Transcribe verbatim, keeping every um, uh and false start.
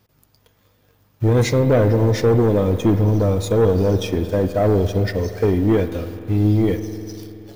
原声带中收录了剧中的所有歌曲，再加入选手配乐的音乐。